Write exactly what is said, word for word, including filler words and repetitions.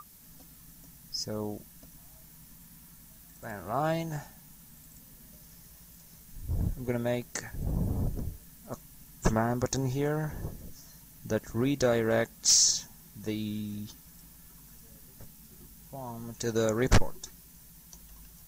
So line, I'm gonna make a command button here that redirects the form to the report.